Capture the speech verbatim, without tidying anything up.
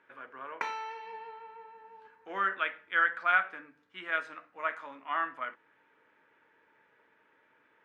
vibrato. Or like Eric Clapton, he has an what I call an arm vibrato.